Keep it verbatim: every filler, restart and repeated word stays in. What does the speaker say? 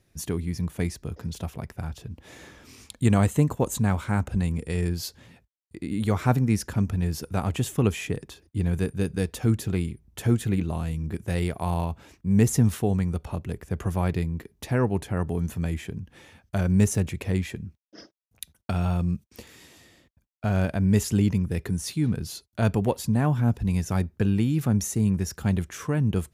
still using Facebook and stuff like that. And, you know, I think what's now happening is you're having these companies that are just full of shit, you know, that they're, they're totally, totally lying. They are misinforming the public. They're providing terrible, terrible information, uh, miseducation, um, uh, and misleading their consumers. Uh, but what's now happening is I believe I'm seeing this kind of trend of